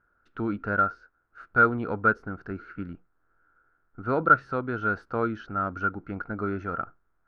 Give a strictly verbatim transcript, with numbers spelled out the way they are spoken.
tu i teraz, w pełni obecnym w tej chwili. Wyobraź sobie, że stoisz na brzegu pięknego jeziora.